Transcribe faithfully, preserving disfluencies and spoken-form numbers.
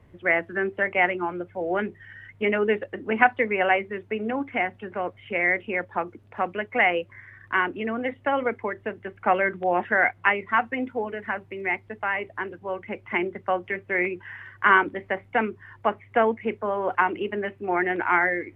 residents are getting on the phone. You know, there's, we have to realise there's been no test results shared here pub- publicly. Um, you know, and there's still reports of discoloured water. I have been told it has been rectified and it will take time to filter through um, the system. But still people, um, even this morning, are